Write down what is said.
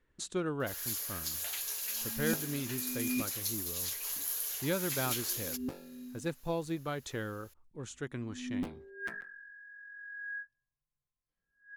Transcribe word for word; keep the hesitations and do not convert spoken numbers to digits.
One stood erect and firm, prepared to meet his fate like a hero. The other bowed his head, as if palsied by terror or stricken with shame.